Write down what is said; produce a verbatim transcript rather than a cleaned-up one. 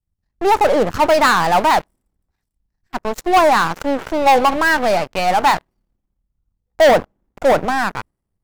เรียกคนอื่นเข้าไปด่าแล้วแบบหาตัวช่วยอ่ะคือคืองงมากๆเลยอ่ะแกแล้วแบบโกรธโกรธมากอ่ะ